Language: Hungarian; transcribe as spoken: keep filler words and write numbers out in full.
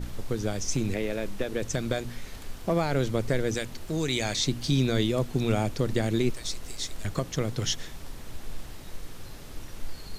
Hozzá színhelye lett Debrecenben a városba tervezett óriási kínai akkumulátorgyár létesítésével kapcsolatos